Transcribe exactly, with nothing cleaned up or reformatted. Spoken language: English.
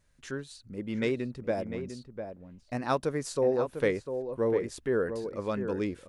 may be made into bad ones, and out of a soul of faith grow a spirit of unbelief.